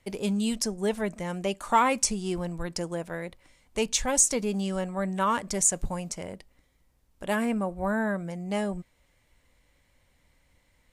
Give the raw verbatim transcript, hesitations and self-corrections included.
and you delivered them. They cried to you and were delivered. They trusted in you and were not disappointed. But I am a worm and know